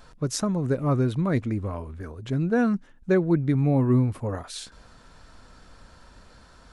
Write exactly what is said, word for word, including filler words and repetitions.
but some of the others might leave our village, and then there would be more room for us.